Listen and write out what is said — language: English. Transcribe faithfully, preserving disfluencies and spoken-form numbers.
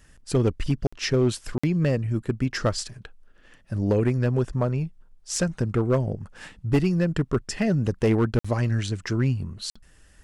So the people chose three men who could be trusted, and loading them with money, sent them to Rome, bidding them to pretend that they were diviners of dreams.